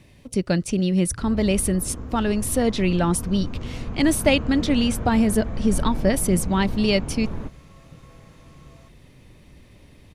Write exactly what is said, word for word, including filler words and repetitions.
to continue his convalescence following surgery last week. In a statement released by his, his office, his wife Leah Tooth